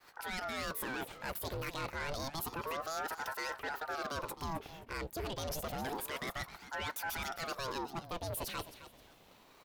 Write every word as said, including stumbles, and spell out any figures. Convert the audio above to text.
So I've taken knockout on a basic movement game, so I'm able to do um, two hundred damage to everything in this map, or up to everything, and with there being such high